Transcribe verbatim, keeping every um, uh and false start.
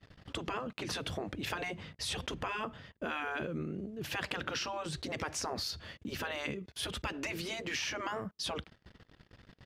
Surtout pas qu'il se trompe. Il fallait surtout pas euh, faire quelque chose qui n'ait pas de sens. Il fallait surtout pas dévier du chemin sur le...